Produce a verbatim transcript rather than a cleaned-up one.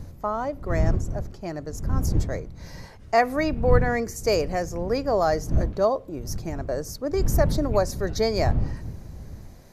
five grams of cannabis concentrate. Every bordering state has legalized adult use cannabis, with the exception of West Virginia.